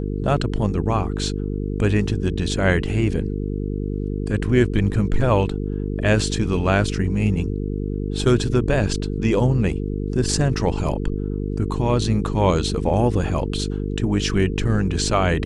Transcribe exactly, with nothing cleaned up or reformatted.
not upon the rocks, but into the desired haven, that we have been compelled, as to the last remaining, so to the best, the only, the central help, the causing cause of all the helps to which we had turned aside